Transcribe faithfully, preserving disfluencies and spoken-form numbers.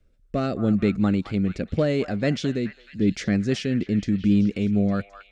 But when big money came into play, eventually they, they transitioned into being a more